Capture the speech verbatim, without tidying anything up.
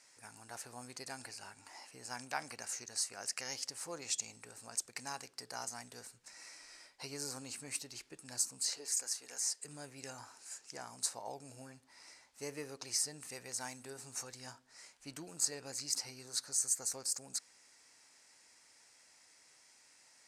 Und dafür wollen wir dir Danke sagen. Wir sagen Danke dafür, dass wir als Gerechte vor dir stehen dürfen, als Begnadigte da sein dürfen. Herr Jesus, und ich möchte dich bitten, dass du uns hilfst, dass wir das immer wieder ja, uns vor Augen holen, wer wir wirklich sind, wer wir sein dürfen vor dir. Wie du uns selber siehst, Herr Jesus Christus, das sollst du uns